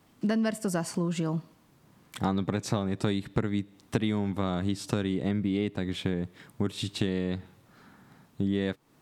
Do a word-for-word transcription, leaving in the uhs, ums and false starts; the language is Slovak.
Denver to zaslúžil. Áno, predsa len je to ich prvý triumf v histórii en bí ej, takže určite je